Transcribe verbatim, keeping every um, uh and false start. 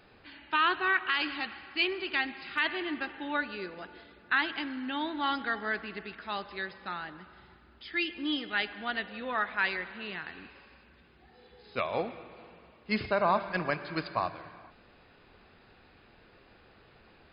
Father, I have sinned against heaven and before you. I am no longer worthy to be called your son. Treat me like one of your hired hands. So he set off and went to his father.